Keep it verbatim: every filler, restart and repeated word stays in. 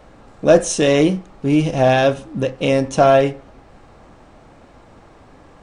Let's say we have the anti